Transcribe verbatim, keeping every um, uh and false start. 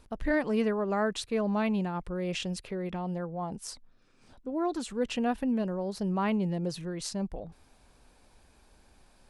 Apparently, there were large-scale mining operations carried on there once. The world is rich enough in minerals, and mining them is very simple.